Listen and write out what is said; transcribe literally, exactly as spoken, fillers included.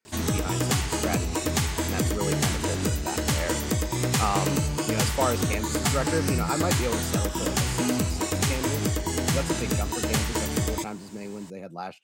behind the strategy, and that's really kind of been that there. Um, you know, as far as Kansas record, you know, I might be able to settle for like a sixty-six Kansas. That's a big jump for Kansas. That's four times as many wins they had last